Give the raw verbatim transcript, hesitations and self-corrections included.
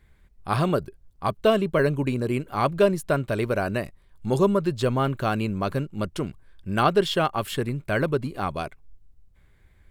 அஹமத், அப்தாலி பழங்குடியினரின் ஆப்கானிஸ்தான் தலைவரான முஹம்மது ஜமான் கானின் மகன் மற்றும் நாதர் ஷா அஃப்ஷரின் தளபதி ஆவார்.